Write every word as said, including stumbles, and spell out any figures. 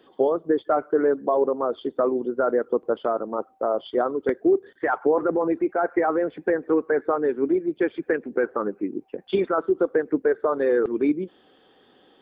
fost, deci taxele au rămas și salubrizarea tot așa a rămas ca și anul trecut. Se acordă bonificație, avem și pentru persoane juridice și pentru persoane fizice. cinci la sută pentru persoane juridice,